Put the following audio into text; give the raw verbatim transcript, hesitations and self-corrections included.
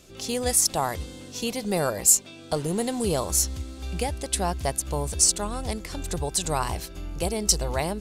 keyless start, heated mirrors, aluminum wheels. Get the truck that's both strong and comfortable to drive. Get into the Ram